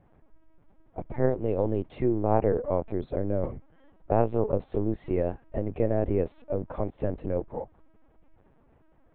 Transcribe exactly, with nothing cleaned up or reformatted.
Apparently only two latter authors are known, Basil of Seleucia and Gennadius of Constantinople.